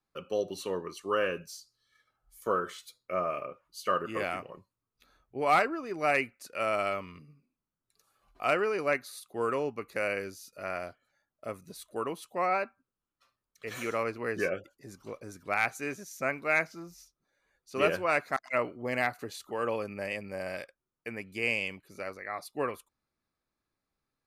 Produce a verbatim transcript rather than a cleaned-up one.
that Bulbasaur was Red's first uh, starter yeah. Pokemon. Well, I really liked um, I really liked Squirtle because uh, of the Squirtle Squad, and he would always wear his yeah. his, his glasses, his sunglasses. So that's yeah. why I kind of went after Squirtle in the in the in the game, because I was like, oh, Squirtle's